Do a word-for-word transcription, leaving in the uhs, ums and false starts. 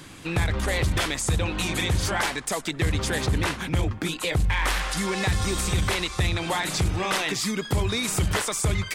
Not a crash dummy, so don't even try to talk your dirty trash to me. No B F I. If you are not guilty of anything, then why did you run? Cause you the police, and first I saw you